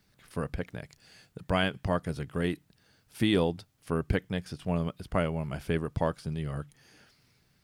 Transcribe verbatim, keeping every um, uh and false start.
for a picnic. The Bryant Park has a great field for picnics. It's one of it's probably one of my favorite parks in New York.